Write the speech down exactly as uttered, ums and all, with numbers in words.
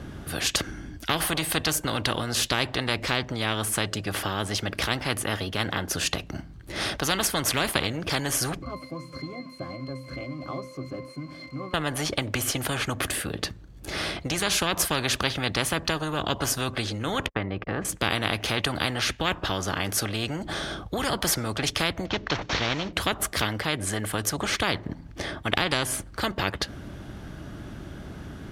Wischt. Auch für die Fittesten unter uns steigt in der kalten Jahreszeit die Gefahr, sich mit Krankheitserregern anzustecken. Besonders für uns LäuferInnen kann es super frustrierend sein, das Training auszusetzen, nur weil man sich ein bisschen verschnupft fühlt. In dieser Shorts-Folge sprechen wir deshalb darüber, ob es wirklich notwendig ist, bei einer Erkältung eine Sportpause einzulegen oder ob es Möglichkeiten gibt, das Training trotz Krankheit sinnvoll zu gestalten. Und all das kompakt.